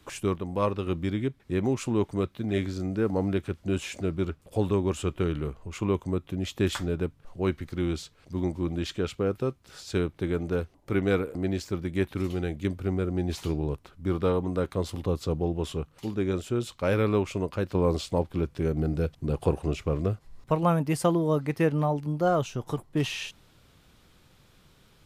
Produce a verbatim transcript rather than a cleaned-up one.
күчтөрдүн бардыгы биригип, эми ушул өкмөттүн негизинде мамлекеттин өсүшүнө бир колдоо көрсөтөйлү, ушул өкмөттүн иштешине деп ой пикирибиз бүгүнкү күндө ишке ашпай атат. Себеп дегенде премьер-министрди кетирүү менен ким премьер-министр болот? Бир дагы мындай консультация болбосо, бул деген сөз кайра эле ушунун кайталанышына алып келет деген менде мындай коркунуч бар да. Парламент эс алууга кетердин алдында ушу кырк беш